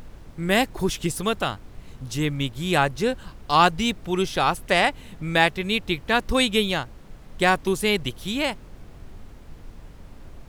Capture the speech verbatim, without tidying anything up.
में खुशकिस्मत आं जे मिगी अज्ज "आदिपुरुष" आस्तै मैटिनी टिकटां थ्होई गेइयां। क्या तुसें एह् दिक्खी ऐ?